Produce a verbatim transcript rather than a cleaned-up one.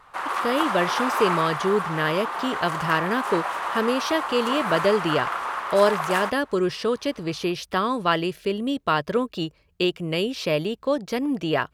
कई वर्षों से मौजूद नायक की अवधारणा को हमेशा के लिए बदल दिया और ज़्यादा पुरुषोचित विशेषताओं वाले फ़िल्मी पात्रों की एक नई शैली को जन्म दिया।